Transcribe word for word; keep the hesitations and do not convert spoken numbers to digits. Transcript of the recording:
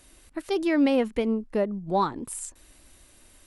Her figure may have been good once.